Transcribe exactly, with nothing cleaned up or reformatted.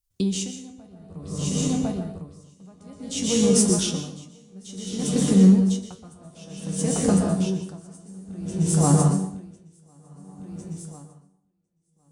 И еще меня парень просит. Еще меня парень просит. В ответ ничего не услышала. Но через несколько минут опоздавшая соседка произнесла.